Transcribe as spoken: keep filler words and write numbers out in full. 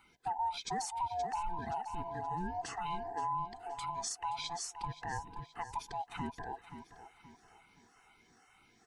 But was just relaxing in your own train ride into the spacious stable of the state castle.